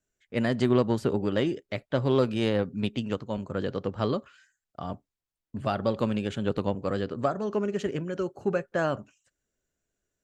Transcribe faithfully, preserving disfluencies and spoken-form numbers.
এনায়েত যেগুলো বলছে ওগুলাই। একটা হলো গিয়ে মিটিং যত কম করা যায় তত ভালো, ভার্বাল কমিউনিকেশন যত কম করা যায়। ভার্বাল কমিউনিকেশন এমনিতেও খুব একটা